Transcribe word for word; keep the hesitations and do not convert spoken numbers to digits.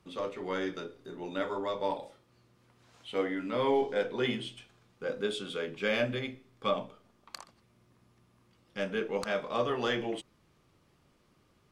in such a way that it will never rub off. So you know at least that this is a Jandy pump, and it will have other labels